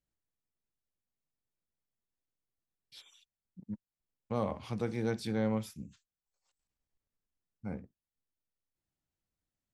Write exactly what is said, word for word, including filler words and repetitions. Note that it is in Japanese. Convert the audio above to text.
まあ、畑が違いますね。はい。